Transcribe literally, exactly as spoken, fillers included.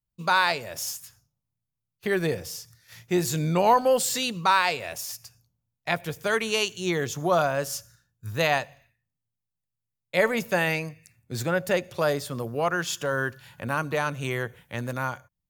biased. Hear this. His normalcy biased after thirty-eight years was that everything was going to take place when the water stirred and I'm down here and then I